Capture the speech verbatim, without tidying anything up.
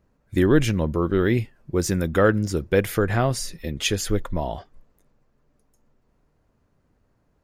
The original Burberry was in the gardens of Bedford House in Chiswick Mall.